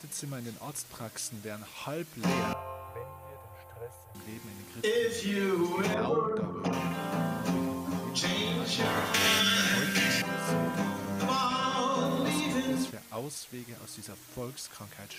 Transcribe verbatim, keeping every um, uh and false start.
Wartezimmer in den Arztpraxen wären halb leer, wenn wir den Stress im Leben in den Griff kriegen. Genau darüber. Was für Auswege aus dieser Volkskrankheit